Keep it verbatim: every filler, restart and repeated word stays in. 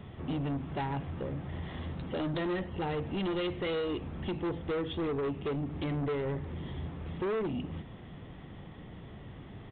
even faster. So then it's like, you know, they say people spiritually awaken in their forties.